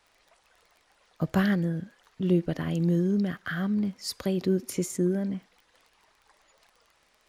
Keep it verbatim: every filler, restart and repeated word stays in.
Og barnet løber dig i møde med armene spredt ud til siderne.